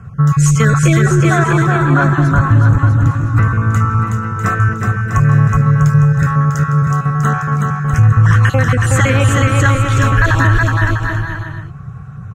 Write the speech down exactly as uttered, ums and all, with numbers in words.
Still in my mind. I heard it say, don't